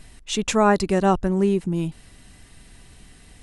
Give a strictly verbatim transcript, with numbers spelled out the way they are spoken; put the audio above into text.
She tried to get up and leave me.